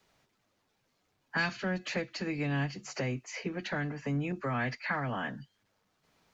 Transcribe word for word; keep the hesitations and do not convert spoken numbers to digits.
After a trip to the United States, he returned with a new bride, Caroline.